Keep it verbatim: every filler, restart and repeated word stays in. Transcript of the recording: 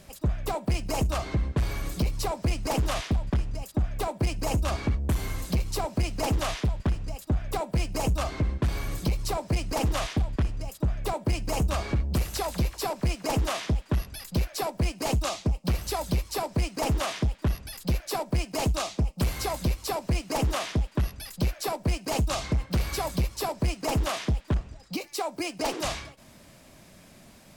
Go big back up. Get your big back up. Go big back up. Get your big back up. Go big back up. Get your big back up. Go big back up. Get your get your big back up. Get your big back up. Get your get your big back up. Get your big back up. Get your get your big back up. Get your big back up. Get your get your big back up. Get your big back up.